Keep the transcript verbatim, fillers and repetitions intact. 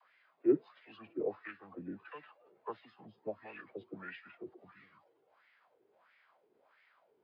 Jetzt, wo sich die Aufregung gelegt hat, lass es uns nochmal etwas gemächlicher probieren.